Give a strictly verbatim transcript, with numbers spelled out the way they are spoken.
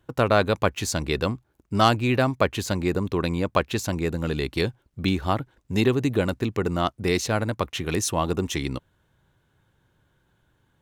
തടാക പക്ഷിസങ്കേതം, Nagi dam പക്ഷിസങ്കേതം തുടങ്ങിയ പക്ഷിസങ്കേതങ്ങളിലേക്ക് ബീഹാർ നിരവധി ഗണത്തിൽപ്പെടുന്ന ദേശാടന പക്ഷികളെ സ്വാഗതം ചെയ്യുന്നു.